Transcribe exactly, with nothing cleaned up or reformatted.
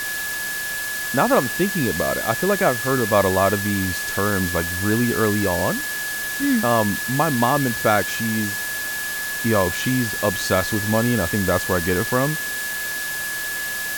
Now that I'm thinking about it, I feel like I've heard about a lot of these terms like really early on. Mm. Um, my mom, in fact, she's, yo, she's obsessed with money, and I think that's where I get it from.